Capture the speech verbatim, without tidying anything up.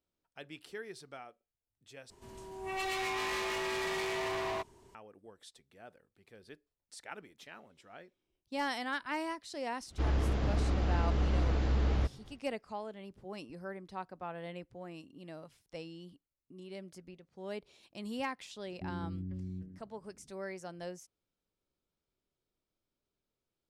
I'd be curious about just how it works together, because it, it's got to be a challenge, right? Yeah, and I, I actually asked Travis the question about, you know, he could get a call at any point. You heard him talk about at any point, you know, if they need him to be deployed. And he actually, um, a couple of quick stories on those